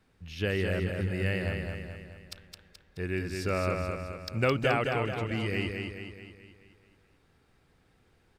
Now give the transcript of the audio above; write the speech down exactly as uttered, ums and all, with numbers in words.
J M in the A M. It is uh, no doubt going to be a